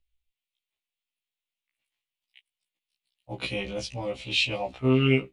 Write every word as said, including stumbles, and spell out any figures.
Ok, laisse-moi réfléchir un peu.